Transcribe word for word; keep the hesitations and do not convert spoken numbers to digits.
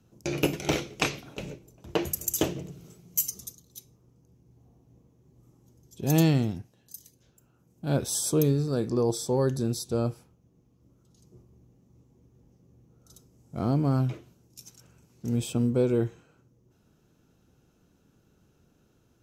Dang. That's sweet. This is like little swords and stuff. Come on. Give me some better.